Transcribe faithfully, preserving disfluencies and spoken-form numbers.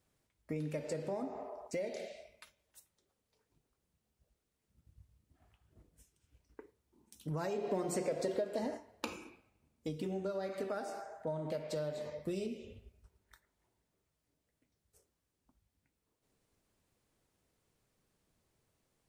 Pin capture point, check. White pawn से capture करता है, एक ही मूव है वाइट के पास, पॉन कैप्चर क्वीन,